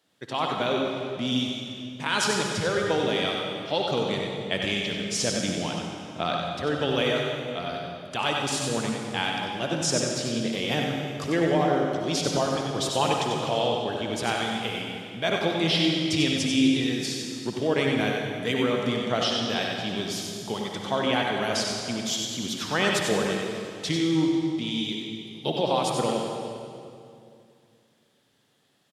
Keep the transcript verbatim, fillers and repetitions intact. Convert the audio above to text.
To talk about the passing of Terry Bollea, Hulk Hogan, at the age of seventy-one. Uh, Terry Bollea uh, died this morning at eleven seventeen a m Clearwater Police Department responded to a call where he was having a medical issue. T M Z is reporting that they were of the impression that he was going into cardiac arrest. He was, he was transported to the local hospital